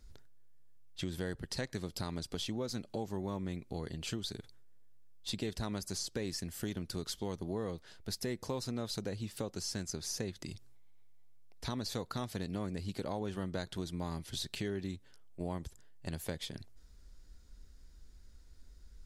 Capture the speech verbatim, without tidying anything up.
She was very protective of Thomas, but she wasn't overwhelming or intrusive. She gave Thomas the space and freedom to explore the world, but stayed close enough so that he felt a sense of safety. Thomas felt confident knowing that he could always run back to his mom for security, warmth, and affection.